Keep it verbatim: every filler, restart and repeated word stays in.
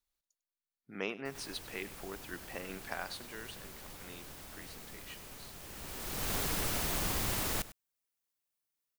Maintenance is paid for through paying passengers and company presentations.